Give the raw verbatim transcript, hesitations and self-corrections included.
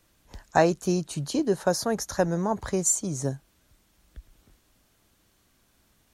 a été étudiée de façon extrêmement précise.